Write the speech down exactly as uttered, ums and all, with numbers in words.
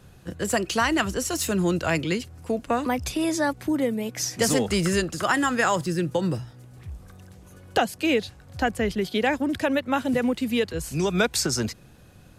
Das ist ein kleiner, was ist das für ein Hund eigentlich, Cooper? Malteser Pudelmix. Das so. sind die, die sind, so einen haben wir auch, die sind Bombe. Das geht, tatsächlich. Jeder Hund kann mitmachen, der motiviert ist. Nur Möpse sind